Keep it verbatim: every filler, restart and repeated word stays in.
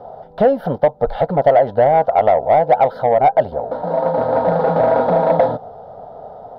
كيف نطبق حكمة الأجداد على واقع الخونة اليوم؟